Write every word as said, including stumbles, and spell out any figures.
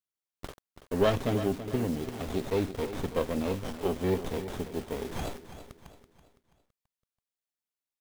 A right-angled pyramid has its apex above an edge or vertex of the data.